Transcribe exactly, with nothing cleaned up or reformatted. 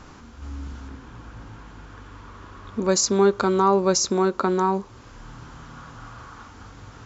восьмой канал восьмой канал